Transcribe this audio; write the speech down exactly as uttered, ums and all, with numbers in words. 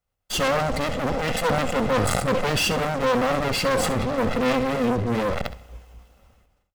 Zahlen geht in etwa mit der Verbesserung der landwirtschaftlichen Erträge einher.